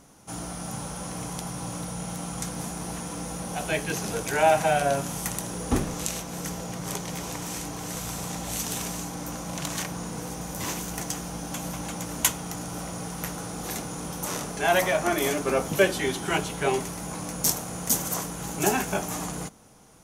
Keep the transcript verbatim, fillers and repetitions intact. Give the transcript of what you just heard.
I think this is a dry hive. Now they got honey in it, but I bet you it's crunchy comb. No.